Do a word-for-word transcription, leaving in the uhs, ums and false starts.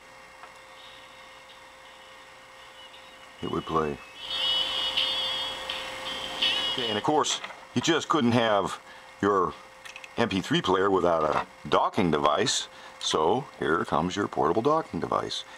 Hit we play. Okay, and of course, you just couldn't have your M P three player without a docking device, so here comes your portable docking device.